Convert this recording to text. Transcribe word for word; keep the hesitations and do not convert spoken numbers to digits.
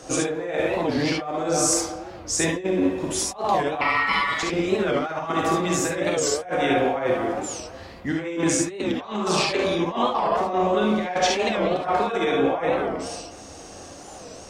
üzerine konuşacağımız senin kutsal yüceliğin ve merhametini bizlere göster diye dua ediyoruz. Yüreğimizde yalnızca iman artlanmanın gerçeğine odaklı diye dua ediyoruz.